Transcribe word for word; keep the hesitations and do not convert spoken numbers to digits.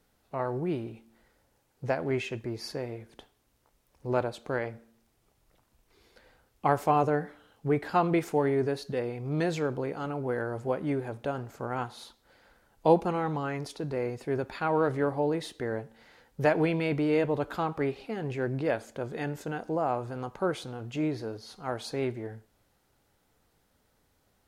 are we that we should be saved? Let us pray. Our Father, we come before you this day miserably unaware of what you have done for us. Open our minds today through the power of your Holy Spirit, that we may be able to comprehend your gift of infinite love in the person of Jesus, our Savior.